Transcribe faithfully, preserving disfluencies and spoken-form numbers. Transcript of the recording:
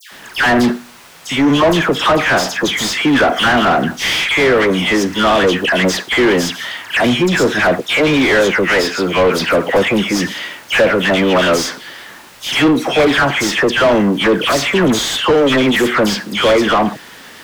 And you launch a podcast which you see that man sharing his knowledge and experience, and he doesn't have any airs or graces about himself, or think he's better than anyone else. You quite actually sit down with, I've seen so many different guys on